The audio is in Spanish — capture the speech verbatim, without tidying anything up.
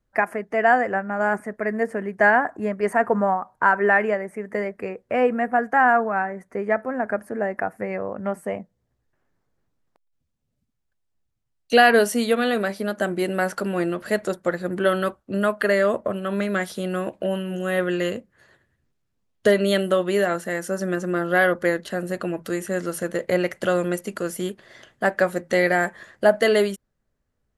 cafetera de la nada se prende solita y empieza como a hablar y a decirte de que, hey, me falta agua, este, ya pon la cápsula de café o no sé. Claro, sí, yo me lo imagino también más como en objetos. Por ejemplo, no, no creo o no me imagino un mueble teniendo vida, o sea, eso se me hace más raro, pero chance, como tú dices, los ede- electrodomésticos, sí, la cafetera, la televisión.